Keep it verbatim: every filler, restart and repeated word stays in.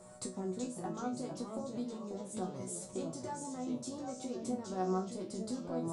to countries amounted to four billion U S dollars. In two thousand nineteen, the trade turnover amounted to two point